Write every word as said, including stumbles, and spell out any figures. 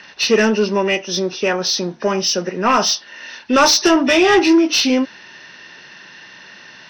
tirando os momentos em que ela se impõe sobre nós, nós também admitimos